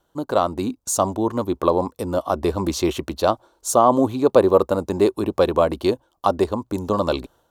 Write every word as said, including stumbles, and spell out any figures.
ക്രാന്തി, സമ്പൂർണ്ണ വിപ്ലവം എന്ന് അദ്ദേഹം വിശേഷിപ്പിച്ച സാമൂഹിക പരിവർത്തനത്തിൻ്റെ ഒരു പരിപാടിക്ക് അദ്ദേഹം പിന്തുണ നൽകി.